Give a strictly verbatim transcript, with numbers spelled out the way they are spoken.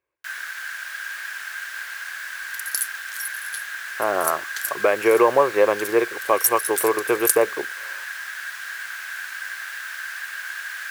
Ha, bence öyle olmaz ya. Bence bilerek farklı farklı otolar üretebiliriz. Belki